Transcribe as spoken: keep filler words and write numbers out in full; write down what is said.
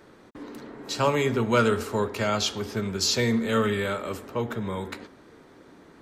Tell me the weather forecast within the same area of Pocomoke.